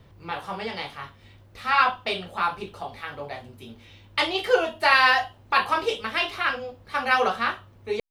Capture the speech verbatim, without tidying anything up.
หมายความว่ายังไงคะถ้าเป็นความผิดของทางโรงแรมจริงๆอันนี้คือจะปัดความผิดมาให้ทางทางเราเหรอคะ